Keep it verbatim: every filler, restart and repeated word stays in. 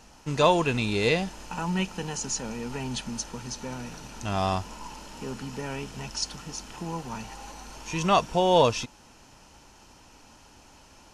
gold in a year. I'll make the necessary arrangements for his burial. Ah. He'll be buried next to his poor wife. She's not poor. She